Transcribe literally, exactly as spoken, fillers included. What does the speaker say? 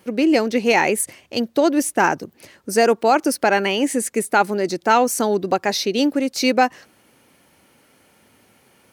bilhão de reais em todo o estado. Os aeroportos paranaenses que estavam no edital são o do Bacaxiri, em Curitiba,